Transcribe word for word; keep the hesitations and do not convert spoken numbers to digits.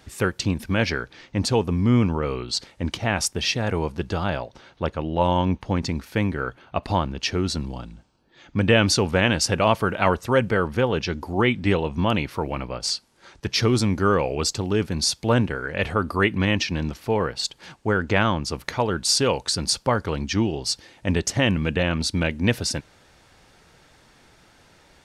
thirteenth measure, until the moon rose and cast the shadow of the dial, like a long pointing finger, upon the chosen one. Madame Sylvanus had offered our threadbare village a great deal of money for one of us. The chosen girl was to live in splendor at her great mansion in the forest, wear gowns of colored silks and sparkling jewels, and attend Madame's magnificent